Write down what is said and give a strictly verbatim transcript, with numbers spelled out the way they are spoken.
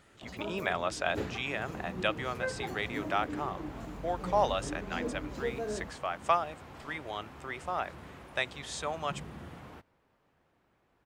You can email us at g m at w m s c radio dot com or call us at nine seven three, six five five, three one three five. Thank you so much.